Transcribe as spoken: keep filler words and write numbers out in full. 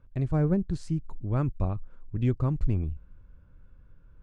And if I went to seek Wampa, would you accompany me?